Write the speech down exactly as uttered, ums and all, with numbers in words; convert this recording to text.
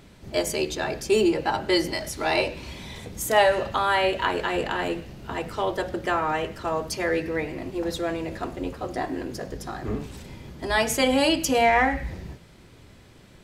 S H I T, about business, right? So I, I, I, I I called up a guy called Terry Green, and he was running a company called Debenhams at the time. Mm-hmm. And I said, hey, Ter,